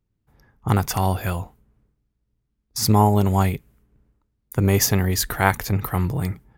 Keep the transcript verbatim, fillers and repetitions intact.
on a tall hill. Small and white, the masonry's cracked and crumbling,